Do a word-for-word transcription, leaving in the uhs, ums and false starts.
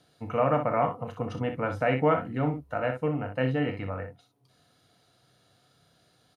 incloure, però, els consumibles d'aigua, llum, telèfon, neteja i equivalents.